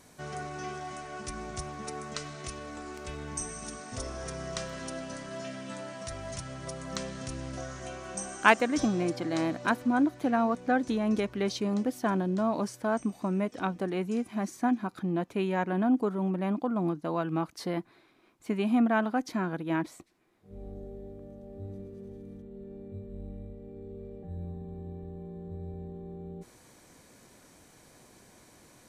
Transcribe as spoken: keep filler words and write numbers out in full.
Qadrli dinleyiciler, Asmanlık Tilavatlar diyen gepleşiğinde sanını Ustad Muhammed Abdülaziz Hassan hakkında teyyarlanan gurrun bilen kulluğunuzda olmakçı. Sizi hemralığa çağırıyarız.